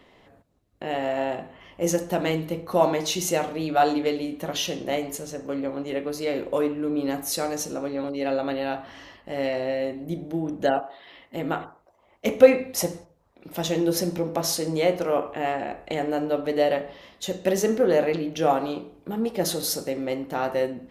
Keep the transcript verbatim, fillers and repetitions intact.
eh, esattamente come ci si arriva a livelli di trascendenza, se vogliamo dire così, o illuminazione, se la vogliamo dire alla maniera eh, di Buddha. Eh, ma... E poi, se- facendo sempre un passo indietro eh, e andando a vedere, cioè, per esempio, le religioni, ma mica sono state inventate